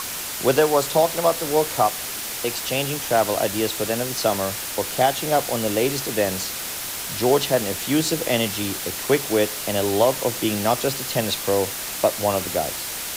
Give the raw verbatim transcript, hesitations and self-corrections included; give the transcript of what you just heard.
Whether it was talking about the World Cup, exchanging travel ideas for the end of the summer, or catching up on the latest events, George had an effusive energy, a quick wit, and a love of being not just a tennis pro, but one of the guys.